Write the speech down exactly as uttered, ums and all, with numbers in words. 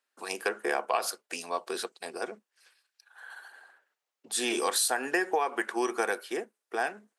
वहीं करके आप आ सकती हैं वापस अपने घर जी। और संडे को आप बिठूर का रखिए प्लान,